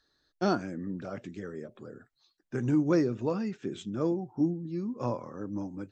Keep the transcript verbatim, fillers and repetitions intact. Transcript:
I'm Doctor Gary Epler. The new way of life is know who you are moment